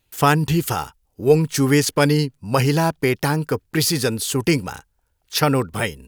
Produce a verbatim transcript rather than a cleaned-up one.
फान्टिफा Wongchuvej पनि महिला petanque precision सुटिङमा छनोट भइन्।